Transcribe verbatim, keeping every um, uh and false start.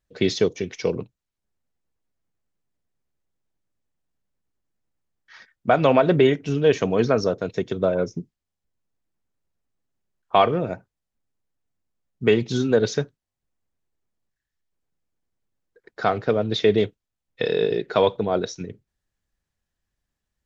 Kıyısı yok çünkü Çorlu'nun. Ben normalde Beylikdüzü'nde yaşıyorum. O yüzden zaten Tekirdağ yazdım. Harbi mi? Beylikdüzü'nün neresi? Kanka ben de şeydeyim. Ee, Kavaklı Mahallesi'ndeyim.